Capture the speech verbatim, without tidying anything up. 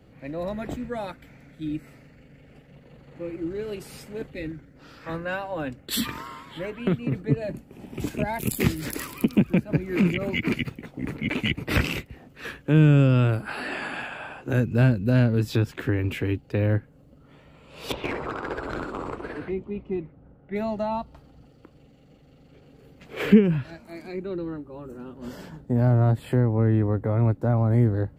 I know how much you rock, Heath, but you're really slipping on that one. Maybe you need a bit of traction for some of your jokes. Uh, that, that, that was just cringe right there. I think we could build up. I, I, I don't know where I'm going with that one. Yeah, I'm not sure where you were going with that one either.